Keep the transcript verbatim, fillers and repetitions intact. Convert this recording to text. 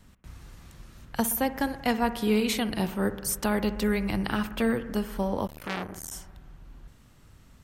A second evacuation effort started during and after the fall of France.